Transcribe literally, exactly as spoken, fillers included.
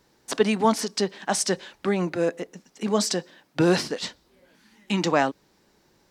But he wants it to us to bring birth, he wants to birth it into our